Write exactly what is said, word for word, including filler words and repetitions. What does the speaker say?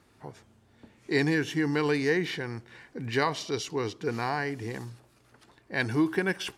In his humiliation, justice was denied him. And who can express